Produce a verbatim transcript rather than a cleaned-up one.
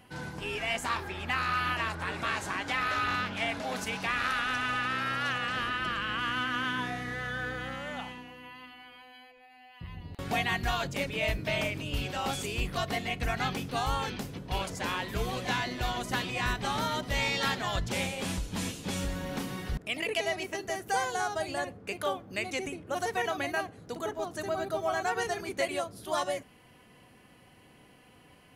Y desafinar hasta el más allá en música. Buenas noches, bienvenidos, hijos del Necronomicon. Os saludan los aliados de la noche. Enrique de Vicente está a bailar, que con el Yeti lo hace fenomenal. Tu cuerpo se mueve como la nave del misterio, suave.